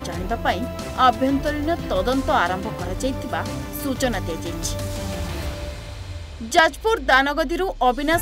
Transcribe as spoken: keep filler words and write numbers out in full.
जानिबा पई आभ्यंतरीण तदंत आरंभ करा जायतिबा सूचना दिया जायछि। जाजपुर दानगदीरू अविनाश